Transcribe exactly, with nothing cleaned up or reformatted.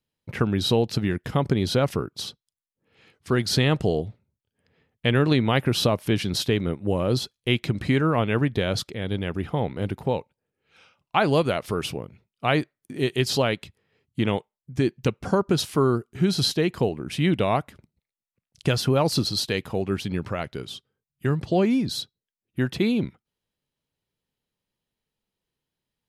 long-term results of your company's efforts. For example, an early Microsoft vision statement was, a computer on every desk and in every home, end of quote. I love that first one. I it, It's like, you know, the, the purpose for, who's the stakeholders? You, Doc. Guess who else is the stakeholders in your practice? Your employees, your team.